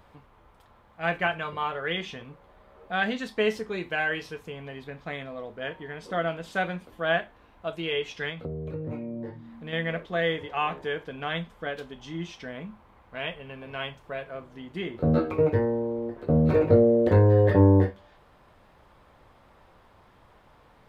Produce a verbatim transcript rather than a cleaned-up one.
I've got no moderation. Uh, he just basically varies the theme that he's been playing a little bit. You're going to start on the seventh fret of the A string, and then you're going to play the octave, the ninth fret of the G string, right, and then the ninth fret of the D.